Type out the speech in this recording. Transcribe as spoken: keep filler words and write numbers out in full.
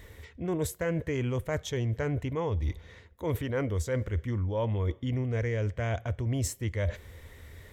nonostante lo faccia in tanti modi, confinando sempre più l'uomo in una realtà atomistica,